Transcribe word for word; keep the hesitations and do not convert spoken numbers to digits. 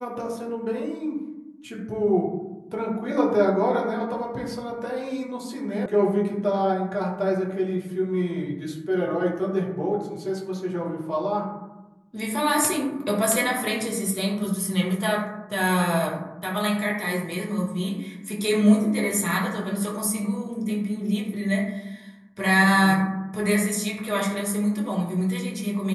ela tá sendo bem, tipo, tranquila até agora, né? Eu tava pensando até em ir no cinema, que eu vi que tá em cartaz aquele filme de super-herói Thunderbolts. Não sei se você já ouviu falar. Vi falar assim, eu passei na frente esses tempos do cinema e tá, tá, tava lá em cartaz mesmo, eu vi, fiquei muito interessada, tô vendo se eu consigo um tempinho livre, né, pra poder assistir, porque eu acho que deve ser muito bom. Eu vi muita gente recomendando.